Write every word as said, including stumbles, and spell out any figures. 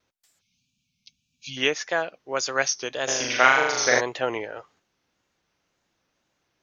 Viesca was arrested as he traveled to San Antonio.